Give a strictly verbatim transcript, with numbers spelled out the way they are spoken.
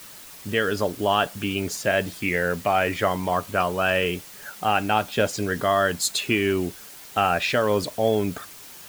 there is a lot being said here by Jean-Marc Vallée, uh, not just in regards to uh, Cheryl's own